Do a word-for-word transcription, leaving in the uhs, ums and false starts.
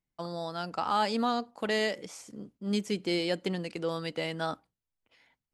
もうなんか、あ、今これについてやってるんだけど、みたいな。